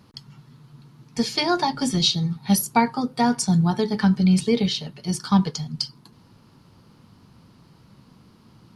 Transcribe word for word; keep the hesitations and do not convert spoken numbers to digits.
The failed acquisition has sparkled doubts on whether the company's leadership is competent.